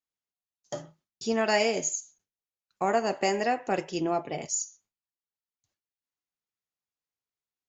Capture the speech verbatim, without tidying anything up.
Quina hora és? Hora d'aprendre per qui no ha après.